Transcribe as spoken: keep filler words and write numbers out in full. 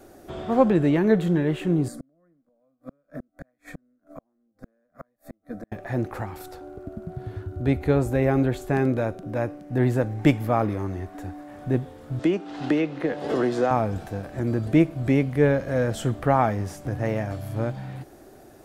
Probably the younger generation is more involved and passionate on the, I think, the handcraft, because they understand that, that there is a big value on it. The big, big result and the big, big uh, surprise that I have uh,